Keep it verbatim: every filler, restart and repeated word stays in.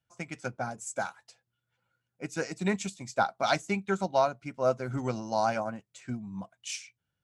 think it's a bad stat. It's a it's an interesting stat, but I think there's a lot of people out there who rely on it too much.